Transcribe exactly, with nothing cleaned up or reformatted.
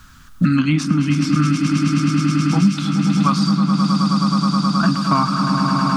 Ein riesen, riesen Punkt, was einfach